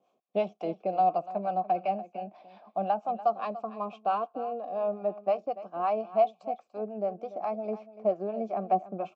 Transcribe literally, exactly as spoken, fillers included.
Richtig, genau, das können wir noch ergänzen. Und lass uns doch einfach mal starten, äh, mit welche drei Hashtags würden denn dich eigentlich persönlich am besten beschreiben?